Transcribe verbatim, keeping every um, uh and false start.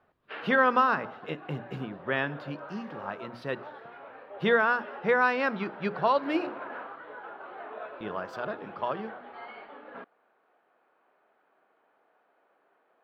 Here am I. And, and, and he ran to Eli and said, Here I, here I am. You, you called me? Eli said, I didn't call you.